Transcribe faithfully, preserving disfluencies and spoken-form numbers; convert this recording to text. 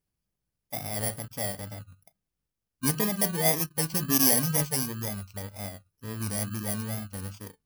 मतलब एक तरह से बिरयानी जैसा ही लग रहा है, मतलब तो बिरयानी है तो वैसे